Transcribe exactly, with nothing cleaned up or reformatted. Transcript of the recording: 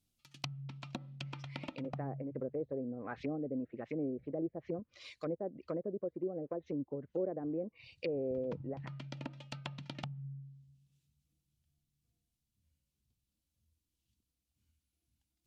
En, esta, en este proceso de innovación, de tecnificación y digitalización, con, esta, con estos dispositivos en el cual se incorpora también eh, la...